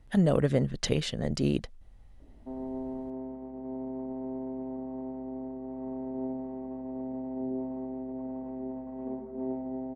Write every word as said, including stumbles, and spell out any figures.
A note of invitation, indeed.